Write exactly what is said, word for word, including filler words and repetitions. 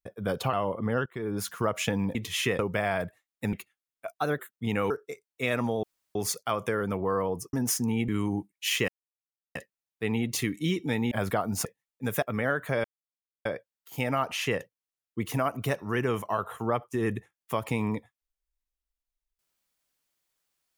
that talk about America's corruption made shit so bad, and other, you know, animals out there in the world need to shit. They need to eat, and they need has gotten sick. And the fact America cannot shit. We cannot get rid of our corrupted fucking